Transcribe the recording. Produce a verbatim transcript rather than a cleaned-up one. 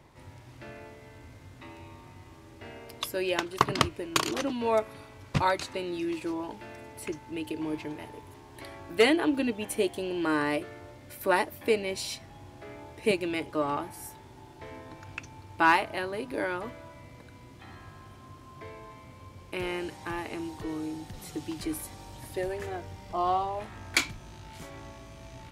So yeah, I'm just going to be putting a little more arch than usual to make it more dramatic. Then I'm going to be taking my Flat Finish Pigment Gloss by L A Girl. And I am going to be just filling up all